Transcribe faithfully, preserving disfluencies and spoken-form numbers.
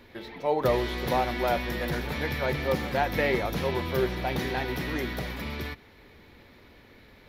There's photos at the bottom left, and then there's a picture I took that day, October first, nineteen ninety-three.